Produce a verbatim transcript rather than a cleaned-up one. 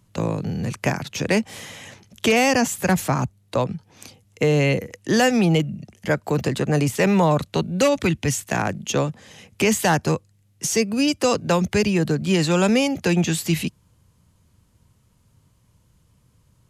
nel carcere, che era strafatto. Eh, Lamine, racconta il giornalista, è morto dopo il pestaggio, che è stato seguito da un periodo di isolamento ingiustificato